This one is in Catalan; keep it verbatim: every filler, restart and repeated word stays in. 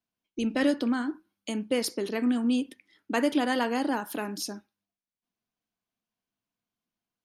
L'Imperi Otomà, empès pel Regne Unit, va declarar la guerra a França.